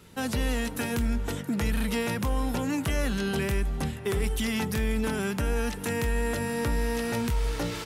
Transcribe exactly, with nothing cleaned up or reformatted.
Жетем бирге болгум келет, эки дүйнөдө тең.